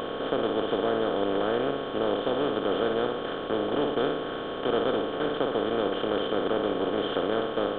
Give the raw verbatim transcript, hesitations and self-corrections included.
Głosowania online na osoby, wydarzenia lub grupy, które według Państwa powinny otrzymać nagrodę burmistrza miasta